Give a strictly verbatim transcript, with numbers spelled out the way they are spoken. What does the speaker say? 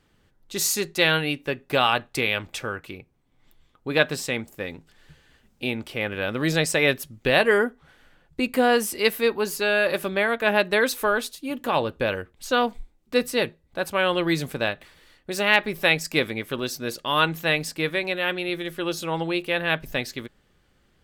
Just sit down and eat the goddamn turkey. We got the same thing in Canada. And the reason I say it's better, because if it was, uh, if America had theirs first, you'd call it better. So that's it. That's my only reason for that. It was a happy Thanksgiving if you're listening to this on Thanksgiving. And I mean, even if you're listening on the weekend, happy Thanksgiving.